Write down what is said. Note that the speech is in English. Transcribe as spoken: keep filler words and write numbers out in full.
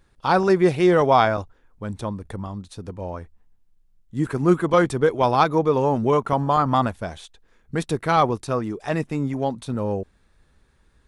"I'll leave you here a while," went on the commander to the boy. "You can look about a bit while I go below and work on my manifest. Mister Carr will tell you anything you want to know."